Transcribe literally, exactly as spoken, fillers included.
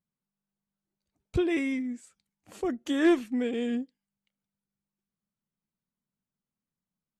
Please forgive me.